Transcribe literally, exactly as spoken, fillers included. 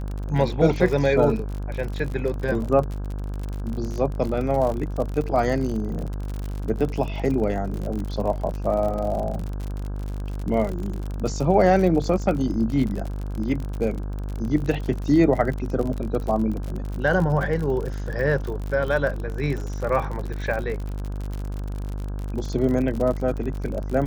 مظبوطة زي البيرفكت ما ف يقولوا عشان تشد اللي قدامك. بالضبط، بالضبط الله ينور عليك، فبتطلع يعني بتطلع حلوة يعني أوي بصراحة. ف ما بس هو يعني المسلسل ي يجيب يعني، يجيب يجيب ضحك كتير وحاجات كتيرة ممكن تطلع منه كمان. لا، لا، ما هو حلو وإفيهات وبتاع، لا، لأ، لذيذ الصراحة ما اكدبش عليك. بُص بما إنك بقى طلعت ليك في الأفلام،